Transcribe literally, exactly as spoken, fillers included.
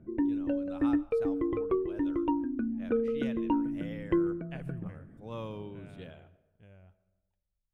you know, in the hot South Florida weather. Yeah, she had it in her hair, everywhere, her clothes, yeah. yeah.